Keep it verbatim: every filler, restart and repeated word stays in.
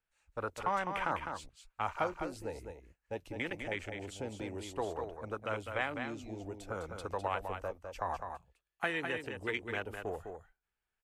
But a time comes, our hope is there, that communication will soon be restored and that those values will return to the life of that child. I think that's a great metaphor.